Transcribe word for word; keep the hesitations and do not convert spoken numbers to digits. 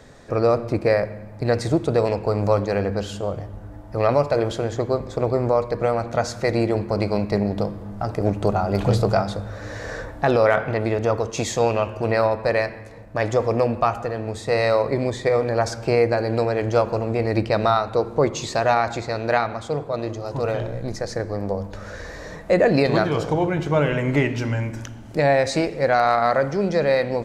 Prodotti che innanzitutto devono coinvolgere le persone e una volta che le persone sono coinvolte proviamo a trasferire un po' di contenuto, anche culturale in questo caso. Allora nel videogioco ci sono alcune opere, ma il gioco non parte nel museo, il museo nella scheda, nel nome del gioco non viene richiamato, poi ci sarà, ci si andrà, ma solo quando il giocatore okay. inizia a essere coinvolto. E da lì è nato... Quindi lo scopo principale è l'engagement. Eh, sì, era raggiungere nuovi